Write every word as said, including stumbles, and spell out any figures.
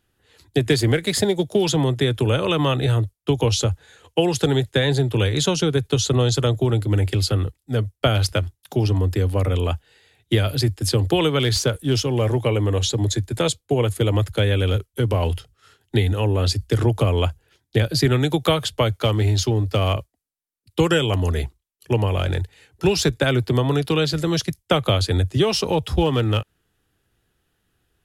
Että esimerkiksi niin kuin Kuusamon tie tulee olemaan ihan tukossa. Oulusta nimittäin ensin tulee iso syöte tuossa noin sata kuusikymmentä kilsan päästä Kuusamon tien varrella. Ja sitten se on puolivälissä, jos ollaan Rukalle menossa, mutta sitten taas puolet vielä matkaa jäljellä about, niin ollaan sitten Rukalla. Ja siinä on niin kuin kaksi paikkaa, mihin suuntaa todella moni lomalainen. Plus, että älyttömän moni tulee sieltä myöskin takaisin. Että jos oot huomenna